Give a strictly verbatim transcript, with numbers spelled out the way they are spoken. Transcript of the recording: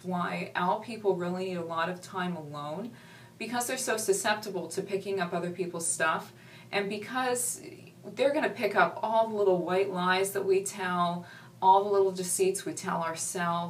why owl people really need a lot of time alone, because they're so susceptible to picking up other people's stuff, and because they're going to pick up all the little white lies that we tell, all the little deceits we tell ourselves.